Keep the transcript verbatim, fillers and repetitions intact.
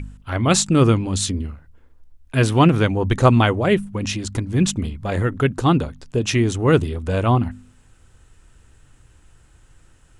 I must know them, Monseigneur, as one of them will become my wife when she has convinced me by her good conduct that she is worthy of that honor.